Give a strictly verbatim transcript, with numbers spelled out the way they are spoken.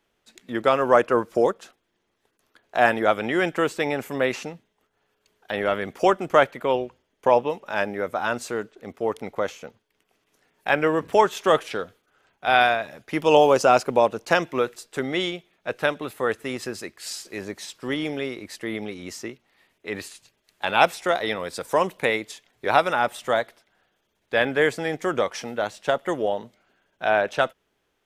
you're going to write a report, and you have a new interesting information, and you have important practical problem, and you have answered important question. And the report structure, uh, people always ask about a template. To me, a template for a thesis ex is extremely, extremely easy. It is an abstract, you know, it's a front page, you have an abstract, then there's an introduction, that's chapter one, uh, chapter